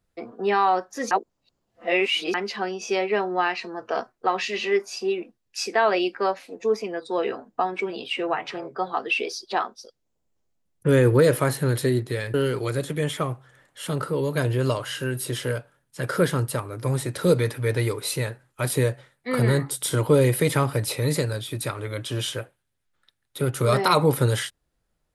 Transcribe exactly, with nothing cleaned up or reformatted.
你要自己而完成一些任务啊什么的，老师只是起起到了一个辅助性的作用，帮助你去完成你更好的学习，这样子。对，我也发现了这一点。是我在这边上上课，我感觉老师其实在课上讲的东西特别特别的有限，而且可能嗯，只会非常很浅显的去讲这个知识，就主要大对。部分的时。